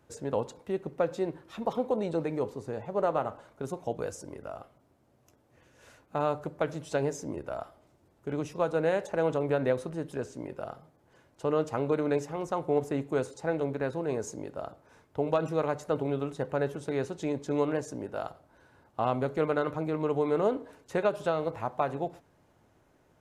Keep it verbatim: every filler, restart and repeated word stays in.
했습니다. 어차피 급발진 한, 한 건도 인정된 게 없어서요. 해보나 마나. 그래서 거부했습니다. 아, 급발진 주장했습니다. 그리고 휴가 전에 차량을 정비한 내역서도 제출했습니다. 저는 장거리 운행 상상공업소 입구에서 차량 정비를 해서 운행했습니다. 동반 휴가를 같이 한 동료들도 재판에 출석해서 증, 증언을 했습니다. 아, 몇 개월 만에 하는 판결문을 보면은 제가 주장한 건 다 빠지고